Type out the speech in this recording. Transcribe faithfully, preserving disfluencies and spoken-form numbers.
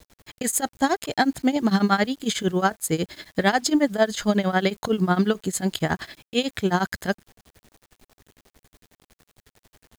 इस सप्ताह के अंत में महामारी की शुरुआत से राज्य में दर्ज होने वाले कुल मामलों की संख्या एक लाख तक